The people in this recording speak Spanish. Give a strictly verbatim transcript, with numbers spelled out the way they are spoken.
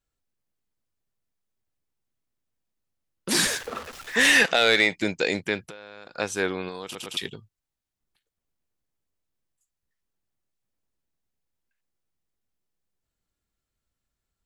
A ver, intenta, intenta hacer uno chilo.